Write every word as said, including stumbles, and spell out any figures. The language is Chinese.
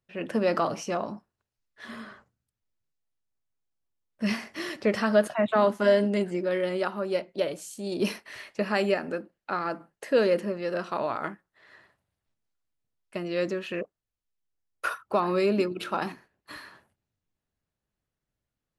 是特别搞笑。就是他和蔡少芬那几个人，然后演演戏，就他演的啊，特别特别的好玩儿，感觉就是广为流传。